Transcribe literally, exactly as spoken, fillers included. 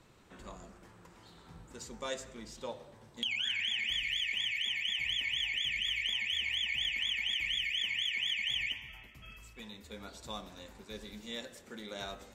time. This will basically stop spending too much time in there, because as you can hear, it's pretty loud.